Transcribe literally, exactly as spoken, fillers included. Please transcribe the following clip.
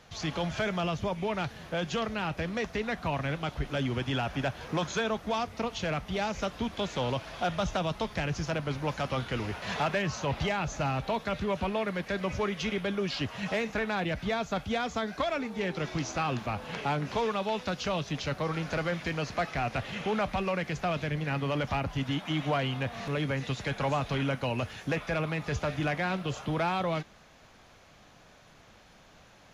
Si conferma la sua buona eh, giornata e mette in corner, ma qui la Juve dilapida lo zero quattro. C'era Piazza tutto solo, eh, bastava toccare, si sarebbe sbloccato anche lui. Adesso Piazza tocca il primo pallone mettendo fuori giri Bellusci, entra in aria Piazza, Piazza ancora all'indietro e qui salva ancora una volta Ćosić con un intervento in spaccata, un pallone che stava terminando dalle parti di Higuain. La Juventus che ha trovato il gol letteralmente sta dilagando. Sturaro